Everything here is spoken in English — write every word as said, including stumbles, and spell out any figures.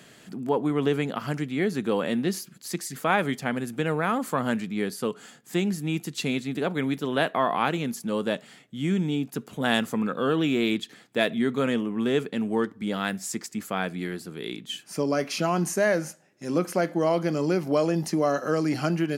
what we were living one hundred years ago. And this sixty-five retirement has been around for one hundred years. So things need to change, need to upgrade. We need to let our audience know that you need to plan from an early age that you're going to live and work beyond sixty-five years of age. So like Sean says, it looks like we're all going to live well into our early one hundred